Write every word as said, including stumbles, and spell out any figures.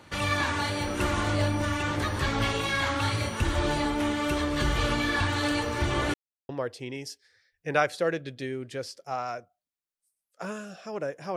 Martinis, and I've started to do just uh, uh how would I how